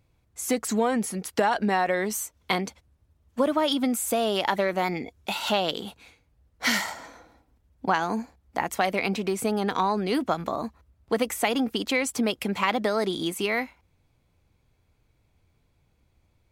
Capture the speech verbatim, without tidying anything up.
six one since that matters. And what do I even say other than, hey? Well, that's why they're introducing an all-new Bumble, with exciting features to make compatibility easier.